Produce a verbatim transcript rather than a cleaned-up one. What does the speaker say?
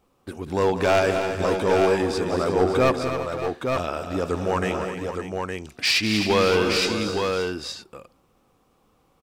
with little guy, like always, and when I woke up, when I woke up uh, the other morning, the other morning, she was, she was. Uh,